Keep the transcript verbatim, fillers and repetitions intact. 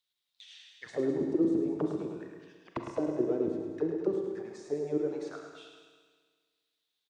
Esta vehículo sería imposible, a pesar de varios intentos de diseño realizados.